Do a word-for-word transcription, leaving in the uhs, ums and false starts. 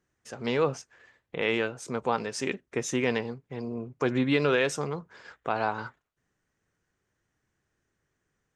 amigos, ellos me puedan decir que siguen en, en, pues viviendo de eso, ¿no? Para